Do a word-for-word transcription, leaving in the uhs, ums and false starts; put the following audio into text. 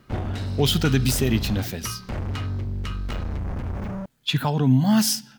o sută de biserici în Efes. Și că au rămas